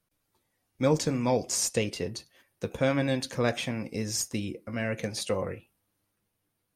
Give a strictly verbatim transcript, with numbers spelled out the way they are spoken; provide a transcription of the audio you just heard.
Milton Maltz stated, The permanent collection is the American story.